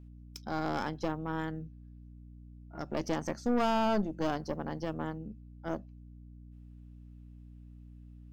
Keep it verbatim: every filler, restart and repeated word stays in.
uh, ancaman uh, pelecehan seksual, juga ancaman-ancaman uh,